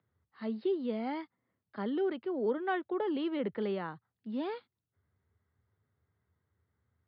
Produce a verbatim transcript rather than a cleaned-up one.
ஐயய்ய! கல்லூரிக்கு ஒரு நாள் கூட லீவு எடுக்கலையா? ஏன்?